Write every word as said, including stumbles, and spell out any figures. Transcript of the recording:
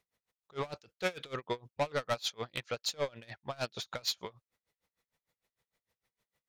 Kui vaatad tööturgu, palgakasvu, inflatsiooni, majanduskasvu.